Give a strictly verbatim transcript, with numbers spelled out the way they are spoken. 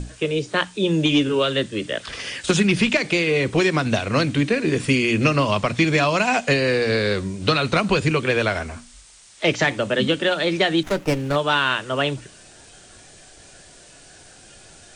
accionista individual de Twitter. Esto significa que puede mandar, ¿no?, en Twitter y decir, no, no, a partir de ahora eh, Donald Trump puede decir lo que le dé la gana. Exacto, pero yo creo, él ya ha dicho que no va, no va a influir